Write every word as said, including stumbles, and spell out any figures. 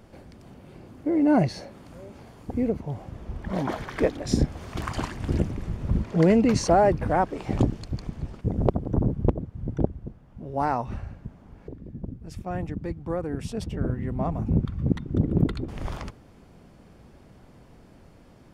Very nice. Beautiful. Oh my goodness. Windy side crappie. Wow. Let's find your big brother or sister or your mama.